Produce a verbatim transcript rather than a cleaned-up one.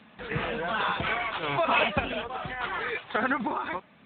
Turn the block.